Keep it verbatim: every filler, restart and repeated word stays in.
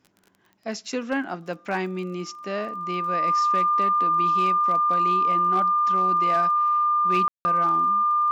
As children of the Prime Minister, they were expected to behave properly and not throw their weight around.